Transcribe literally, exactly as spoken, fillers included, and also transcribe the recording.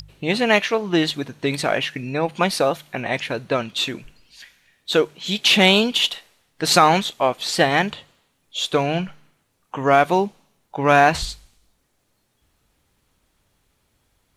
Here's an actual list with the things I actually know of myself and actually have done too. So he changed the sounds of sand, stone, gravel, grass,